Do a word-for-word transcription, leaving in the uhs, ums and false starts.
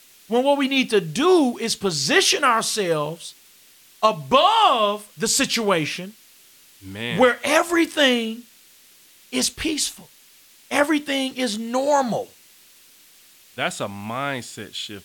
when what we need to do is position ourselves above the situation, man, where everything is peaceful. Everything is normal. That's a mindset shift